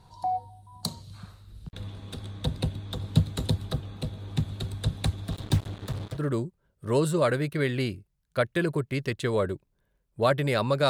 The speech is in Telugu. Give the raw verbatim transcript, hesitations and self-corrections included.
పుత్రుడు రోజూ అడవికి వెళ్ళి కట్టెలు కొట్టి తెచ్చేవాడు. వాటిని అమ్మగా